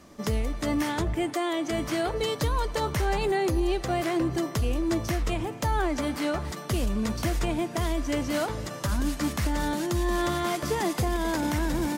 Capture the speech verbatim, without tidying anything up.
जड़ता जजो बीजो तो कोई नहीं, परंतु के मुझे कहता जजो, के मुझे कहता जजो, आगता जता।